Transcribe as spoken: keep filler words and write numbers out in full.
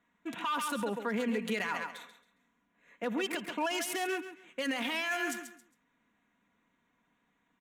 Impossible for him to get out. If we could place him in the hands